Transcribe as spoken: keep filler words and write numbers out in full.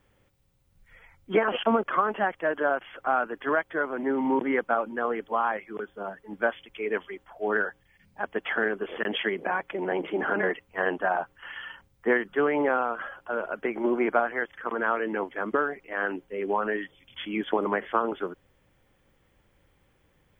Yeah, someone contacted us, uh, the director of a new movie about Nellie Bly, who was an investigative reporter at the turn of the century back in nineteen hundred. And uh, they're doing a, a, a big movie about her. It's coming out in November, and they wanted to use one of my songs.